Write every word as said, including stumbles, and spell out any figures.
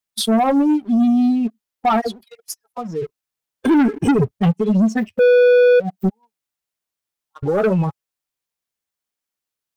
some e faz o que ele precisa fazer. A inteligência artificial agora é uma